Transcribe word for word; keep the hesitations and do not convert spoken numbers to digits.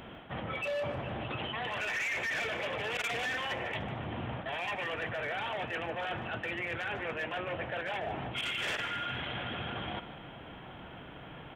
No, pues lo descargamos, y a lo mejor hasta que llegue el ángulo, además lo descargamos.